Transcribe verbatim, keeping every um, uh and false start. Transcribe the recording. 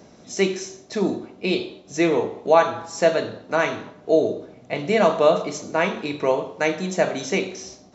six two eight zero one seven nine zero and date of birth is nine April nineteen seventy-six.